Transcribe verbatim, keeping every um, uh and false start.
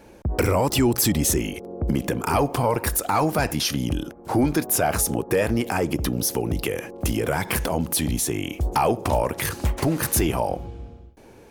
Radio Zürichsee. Mit dem Aupark zu Auwedischwil. hundertsechs moderne Eigentumswohnungen. Direkt am Zürichsee. aupark punkt c h